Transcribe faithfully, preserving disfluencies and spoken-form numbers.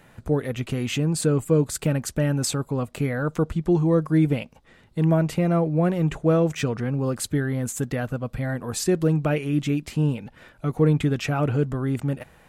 support education so folks can expand the circle of care for people who are grieving. In Montana, one in twelve children will experience the death of a parent or sibling by age eighteen, according to the Childhood Bereavement